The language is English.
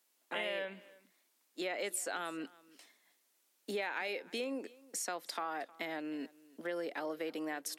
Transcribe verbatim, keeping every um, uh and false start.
I, yeah, it's, um, yeah, I, being self-taught and really elevating that